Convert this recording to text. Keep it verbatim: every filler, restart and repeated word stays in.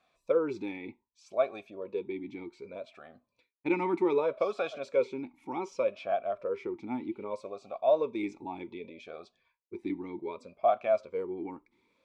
Thursday, slightly fewer dead baby jokes in that stream. Head on over to our live post-session discussion, Frostside chat after our show tonight. You can also listen to all of these live D and D shows with the Rogue Watson podcast available